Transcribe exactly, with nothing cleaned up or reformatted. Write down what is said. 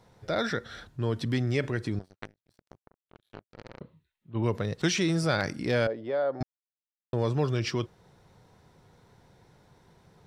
та же, но тебе не противно. Другое понятие. Короче, я не знаю, я, я возможно, чего-то